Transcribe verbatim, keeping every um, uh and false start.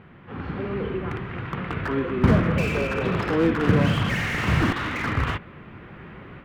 我也是，我也是说。